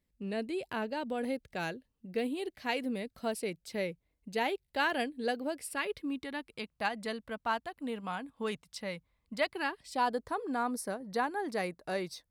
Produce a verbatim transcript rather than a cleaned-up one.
नदी आगाँ बढ़ैत काल गहींर खाधिमे खसैत छै जाहिक कारण लगभग साठि मीटरक एकटा जलप्रपातक निर्माण होइत छै जकरा शादथम नामसँ जानल जाइत अछि।